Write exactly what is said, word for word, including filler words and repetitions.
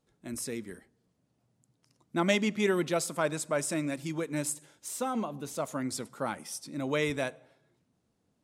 and Savior. Now, maybe Peter would justify this by saying that he witnessed some of the sufferings of Christ in a way that